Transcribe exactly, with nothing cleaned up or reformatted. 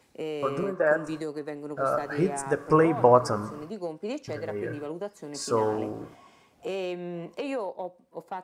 For doing that, uh, hit the play button. So